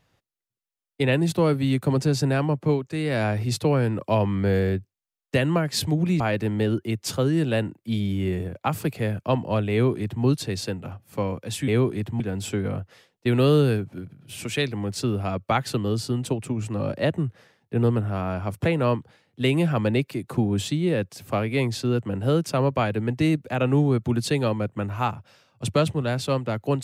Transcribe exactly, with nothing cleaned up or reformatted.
En anden historie, vi kommer til at se nærmere på, det er historien om øh, Danmarks mulige arbejde med et tredje land i øh, Afrika om at lave et modtagscenter for asyl, lave et asylansøgere. Det er jo noget, øh, Socialdemokratiet har bakset med siden to tusind og atten. Det er noget, man har haft planer om. Længe har man ikke kunne sige, at fra regeringens side, at man havde et samarbejde, men det er der nu bulletiner om, at man har. Og spørgsmålet er så, om der er grund